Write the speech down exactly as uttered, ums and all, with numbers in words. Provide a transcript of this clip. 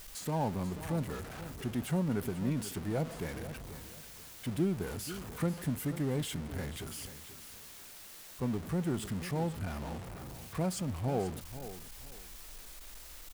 installed on the printer to determine if it needs to be updated. To do this, print configuration pages. From the printer's control panel, press and hold